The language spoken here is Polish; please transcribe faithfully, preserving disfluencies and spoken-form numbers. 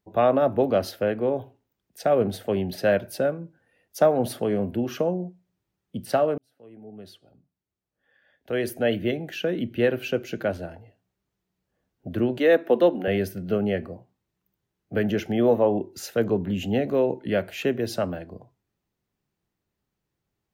Pana, Boga swego, całym swoim sercem, całą swoją duszą i całym swoim umysłem. To jest największe i pierwsze przykazanie. Drugie podobne jest do niego. Będziesz miłował swego bliźniego jak siebie samego.